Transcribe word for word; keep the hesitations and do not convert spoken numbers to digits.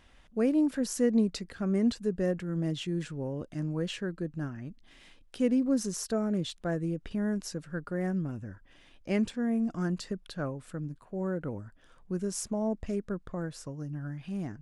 Waiting for Sydney to come into the bedroom as usual and wish her good night, Kitty was astonished by the appearance of her grandmother, entering on tiptoe from the corridor with a small paper parcel in her hand.